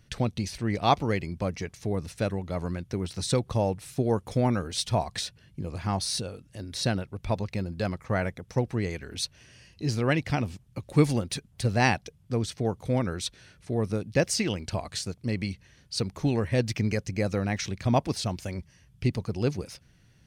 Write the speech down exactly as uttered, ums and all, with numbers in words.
twenty-three operating budget for the federal government, there was the so-called Four Corners talks, you know, the House uh, and Senate Republican and Democratic appropriators. Is there any kind of equivalent to that, those four corners, for the debt ceiling talks, that maybe some cooler heads can get together and actually come up with something people could live with?